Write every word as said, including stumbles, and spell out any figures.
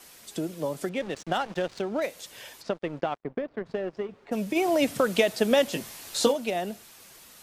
student loan forgiveness, not just the rich, something Doctor Bitzer says they conveniently forget to mention. So again,